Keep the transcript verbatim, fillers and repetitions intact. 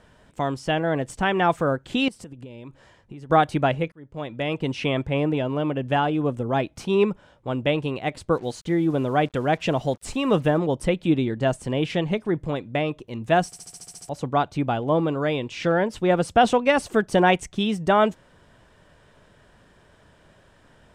Farm Center, and it's time now for our keys to the game. These are brought to you by Hickory Point Bank in Champaign, the unlimited value of the right team. One banking expert will steer you in the right direction. A whole team of them will take you to your destination. Hickory Point Bank Invests. Also brought to you by Lohman Ray Insurance. We have a special guest for tonight's keys, Don